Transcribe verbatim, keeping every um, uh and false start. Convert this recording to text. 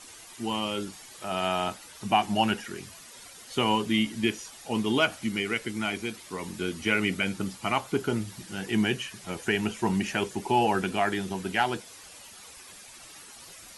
was uh, about monitoring. So the this on the left, you may recognize it from the Jeremy Bentham's Panopticon uh, image, uh, famous from Michel Foucault or the Guardians of the Galaxy.